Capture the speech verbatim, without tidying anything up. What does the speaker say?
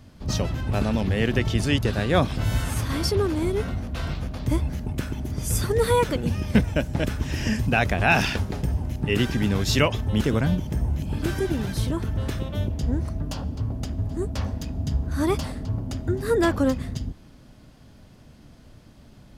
初っ端のメールで気づいてたよ。最初のメール？え、そんな早くに？だから襟首の後ろ見てごらん。襟首の後ろ？ん？ん？あれ？なんだこれ。